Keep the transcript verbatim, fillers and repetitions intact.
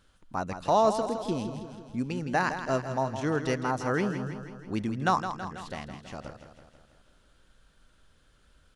By the cause of the king, you mean that of Monsieur de Mazarin. We do not understand each other.